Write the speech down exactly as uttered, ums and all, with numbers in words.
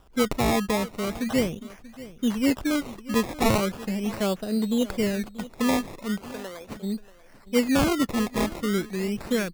replied Death for today. He dismissed the scars that he felt under the appearance of finesse and simulation. He has now become absolutely incurable.